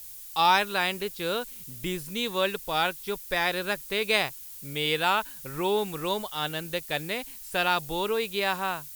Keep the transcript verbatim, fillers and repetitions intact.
Ireland च Disney World park च पैर रखदे गै मेरा रोम-रोम आनंद कन्नै सराबोर होई गेआ हा।